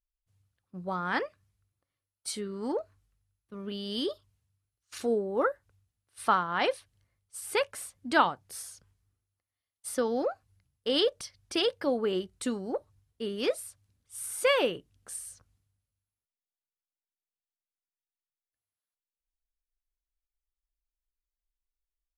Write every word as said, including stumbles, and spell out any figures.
One, two, three, four, five, six dots. So, eight take away two is six.